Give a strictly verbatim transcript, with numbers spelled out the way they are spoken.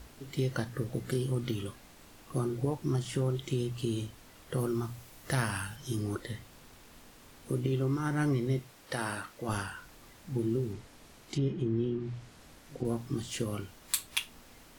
Tia katu kuki odilo. Kon walk machol tia ki tol makta ingote. Odilo marang ini ta kwa bulu tia ining walk machol.